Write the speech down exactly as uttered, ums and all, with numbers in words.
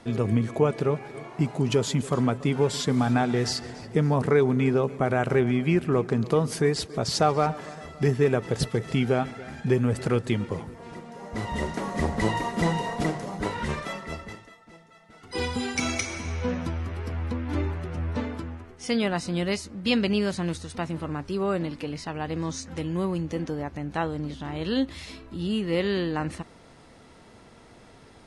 del dos mil cuatro y cuyos informativos semanales hemos reunido para revivir lo que entonces pasaba desde la perspectiva de nuestro tiempo. Señoras, señores, bienvenidos a nuestro espacio informativo en el que les hablaremos del nuevo intento de atentado en Israel y del lanzamiento